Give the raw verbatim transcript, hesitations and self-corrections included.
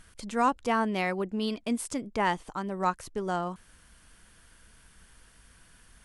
To drop down there would mean instant death on the rocks below.